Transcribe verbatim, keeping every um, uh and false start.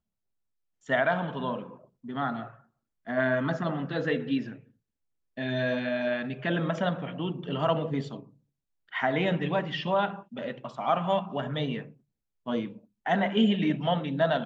سعرها متضارب، بمعنى آه مثلا منطقه زي الجيزه، آه نتكلم مثلا في حدود الهرم وفيصل، حاليا دلوقتي الشقق بقت اسعارها وهميه. طيب انا ايه اللي يضمن لي ان انا